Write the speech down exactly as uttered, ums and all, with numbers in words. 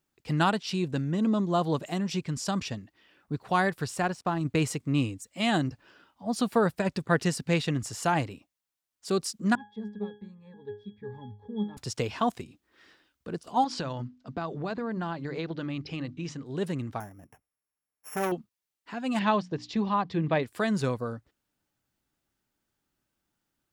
cannot achieve the minimum level of energy consumption required for satisfying basic needs and also for effective participation in society. So it's not just about being able to keep your home cool enough to stay healthy, but it's also about whether or not you're able to maintain a decent living environment. So having a house that's too hot to invite friends over